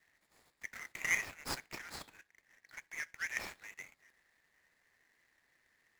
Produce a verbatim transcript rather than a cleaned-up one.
The Caucasian suggested it could be a British lady.